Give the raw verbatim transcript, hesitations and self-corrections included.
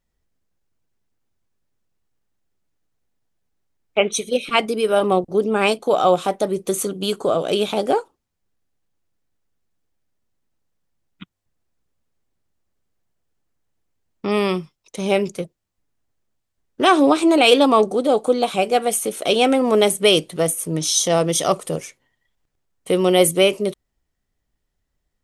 كانش في حد بيبقى موجود معاكو او حتى بيتصل بيكو او اي حاجة؟ امم فهمت. لا هو احنا العيلة موجودة وكل حاجة، بس في ايام المناسبات بس، مش مش اكتر. في المناسبات